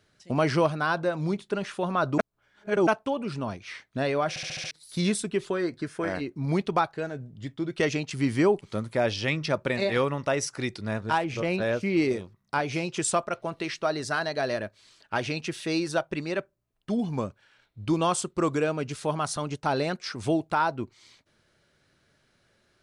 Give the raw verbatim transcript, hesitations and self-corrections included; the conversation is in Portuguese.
Sim. Uma jornada muito transformadora para todos nós, né? Eu acho que isso que foi, que foi é. muito bacana de tudo que a gente viveu. O tanto que a gente aprendeu é, não tá escrito, né? A gente, a gente, só para contextualizar, né, galera? A gente fez a primeira turma do nosso programa de formação de talentos voltado